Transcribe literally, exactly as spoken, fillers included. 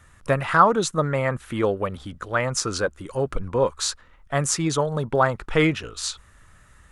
then how does the man feel when he glances at the open books and sees only blank pages?